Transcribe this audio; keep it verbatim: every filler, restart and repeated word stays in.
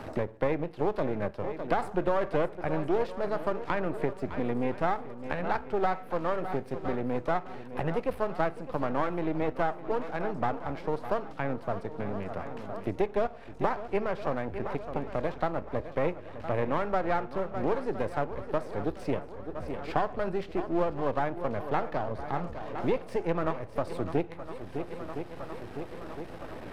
Black Bay mit roter Lünette. Das bedeutet einen Durchmesser von einundvierzig Millimeter, einen Lacktolag von neunundvierzig Millimeter, eine Dicke von dreizehn Komma neun Millimeter und einen Bandanstoß von einundzwanzig Millimeter. Die Dicke war immer schon ein Kritikpunkt bei der Standard Black Bay. Bei der neuen Variante wurde sie deshalb etwas reduziert. Schaut man sich die Uhr nur rein von der Flanke aus an, wirkt sie immer noch etwas zu dick.